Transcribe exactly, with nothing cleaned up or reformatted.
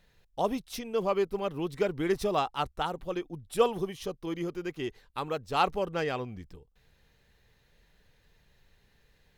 অবিচ্ছিন্নভাবে তোমার রোজগার বেড়ে চলা আর তার ফলে উজ্জ্বল ভবিষ্যৎ তৈরি হতে দেখে আমরা যারপরনাই আনন্দিত।